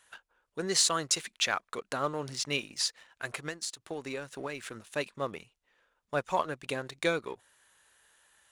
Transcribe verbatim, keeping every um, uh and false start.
When this scientific chap got down on his knees and commenced to pull the earth away from the fake mummy, my partner began to gurgle.